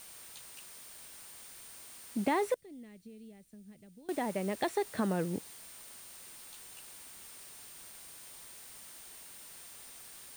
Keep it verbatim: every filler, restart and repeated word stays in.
Dazukan Najeriya sun haɗa boda da na ƙasar Kamaru.